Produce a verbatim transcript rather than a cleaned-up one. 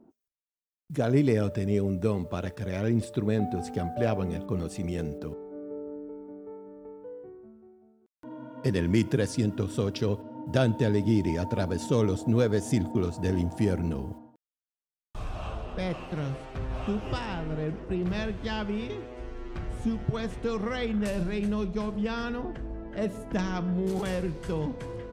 Galileo tenía un don para crear instrumentos que ampliaban el conocimiento. En el mil trescientos ocho, Dante Alighieri atravesó los nueve círculos del infierno. Petros, tu padre, el primer Javier, supuesto rey del reino joviano, está muerto.